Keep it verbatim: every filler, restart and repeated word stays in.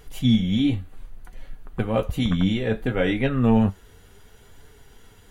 Ti. Det var ti etter veien nå.